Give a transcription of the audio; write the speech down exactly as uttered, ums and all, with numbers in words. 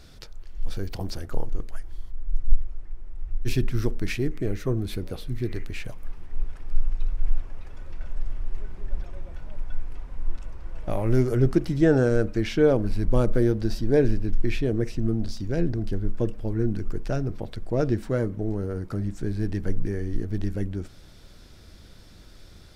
Ça fait trente-cinq ans à peu près. J'ai toujours pêché, puis un jour je me suis aperçu que j'étais pêcheur. Alors le, le quotidien d'un pêcheur, c'est pas la période de civelle, c'était de pêcher un maximum de civelle, donc il n'y avait pas de problème de quota, n'importe quoi. Des fois, bon, euh, quand il faisait des vagues, de, il y avait des vagues de